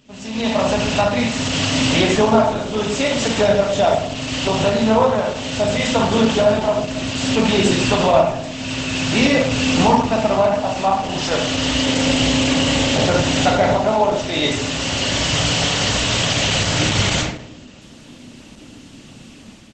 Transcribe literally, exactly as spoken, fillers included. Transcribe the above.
По цене процентов на тридцать. Если у нас стоит семьдесят километров в час, то в долине Ромы со свистом дует километров сто десять — сто двадцать. И может оторвать от лап уши. Это такая поговорочка есть.